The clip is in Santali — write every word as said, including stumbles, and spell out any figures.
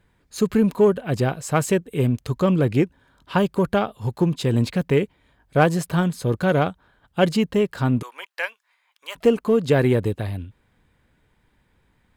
ᱥᱩᱯᱨᱤᱢ ᱠᱳᱴ ᱟᱡᱟᱜ ᱥᱟᱥᱮᱛ ᱮᱢ ᱛᱷᱩᱠᱟᱹᱢ ᱞᱟᱹᱜᱤᱫ ᱦᱟᱭᱠᱳᱨᱴᱟᱜ ᱦᱩᱠᱩᱢ ᱪᱮᱞᱮᱧᱡᱽ ᱠᱟᱛᱮ ᱨᱟᱡᱚᱥᱛᱷᱟᱱ ᱥᱚᱨᱠᱟᱨᱟᱜ ᱟᱹᱨᱡᱤᱛᱮ ᱠᱷᱟᱱ ᱫᱚ ᱢᱤᱫᱴᱟᱝ ᱧᱮᱛᱮᱞ ᱠᱚ ᱡᱟᱹᱨᱤ ᱟᱫᱮ ᱛᱟᱦᱮᱱ ᱾